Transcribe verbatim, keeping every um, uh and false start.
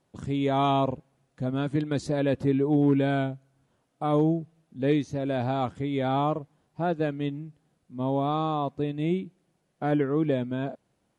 خيار كما في المسألة الأولى أو ليس لها خيار، هذا من مواطن العلماء.